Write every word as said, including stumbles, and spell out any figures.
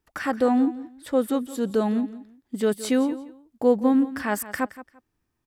खादं सजुब जुदं जचिउ गबुम खाजखाब